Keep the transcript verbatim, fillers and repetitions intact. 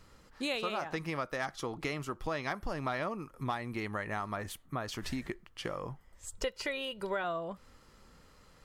Yeah, so yeah, I'm not yeah. thinking about the actual games we're playing. I'm playing my own mind game right now, my my Stratego. Stratego.